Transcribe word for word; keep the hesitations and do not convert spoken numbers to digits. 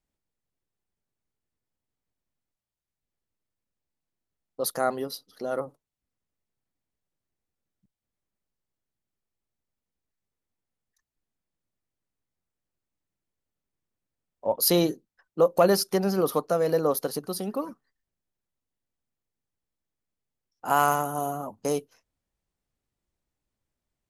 Los cambios, claro. Oh, sí, lo, ¿cuáles tienes de los J B L, los trescientos cinco? Ah, ok.